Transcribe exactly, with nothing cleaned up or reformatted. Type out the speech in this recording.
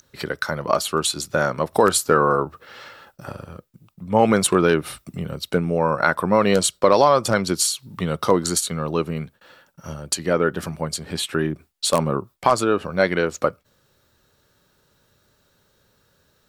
make it a kind of us versus them. Of course, there are uh, moments where they've, you know, it's been more acrimonious, but a lot of times it's, you know, coexisting or living uh, together at different points in history. Some are positive or negative, but